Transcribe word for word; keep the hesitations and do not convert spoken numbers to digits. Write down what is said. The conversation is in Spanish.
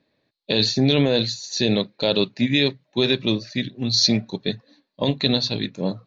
El síndrome del seno carotídeo puede producir un síncope, aunque no es habitual.